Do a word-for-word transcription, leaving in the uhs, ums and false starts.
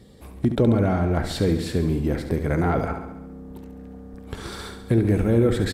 y tomará las seis semillas de granada. El guerrero se